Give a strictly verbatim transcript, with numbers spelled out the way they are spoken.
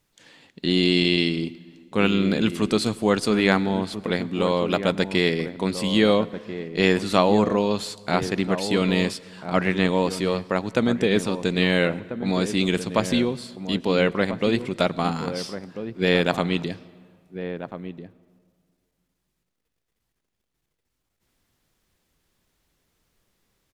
Y con el, el fruto de su esfuerzo, digamos, por ejemplo, la plata que consiguió, eh, de sus ahorros, hacer inversiones, abrir negocios, para justamente eso, tener, como decir, ingresos pasivos y poder, por ejemplo, disfrutar más de la familia.